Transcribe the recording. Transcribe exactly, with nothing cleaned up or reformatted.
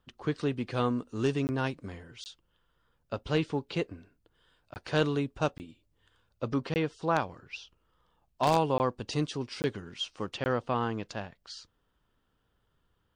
quickly become living nightmares. A playful kitten, a cuddly puppy, a bouquet of flowers, all are potential triggers for terrifying attacks.